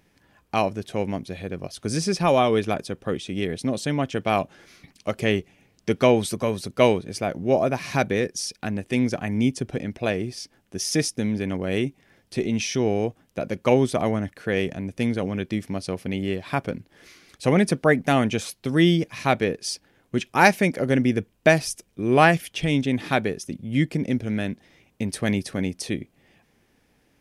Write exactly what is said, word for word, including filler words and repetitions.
out of the twelve months ahead of us. Because this is how I always like to approach the year. It's not so much about, okay, the goals, the goals, the goals. It's like, what are the habits and the things that I need to put in place, the systems in a way, to ensure that the goals that I want to create and the things I want to do for myself in a year happen. So I wanted to break down just three habits which I think are going to be the best life-changing habits that you can implement in twenty twenty-two.